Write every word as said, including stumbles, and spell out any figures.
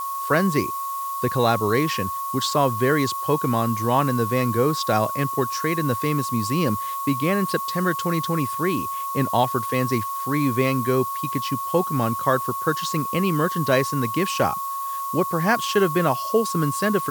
Frenzy, the collaboration, which saw various Pokemon drawn in the Van Gogh style and portrayed in the famous museum, began in September twenty twenty-three and offered fans a free Van Gogh Pikachu Pokemon card for purchasing any merchandise in the gift shop. What perhaps should have been a wholesome incentive for